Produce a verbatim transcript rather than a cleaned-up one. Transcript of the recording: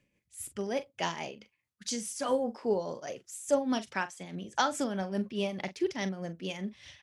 split guide, which is so cool. Like so much props to him. He's also an Olympian, a two-time Olympian.